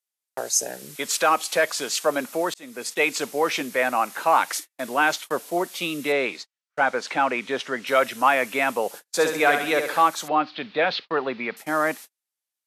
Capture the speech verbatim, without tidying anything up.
person. It stops Texas from enforcing the state's abortion ban on Cox and lasts for fourteen days. Travis County District Judge Maya Gamble says the idea Cox wants to desperately be a parent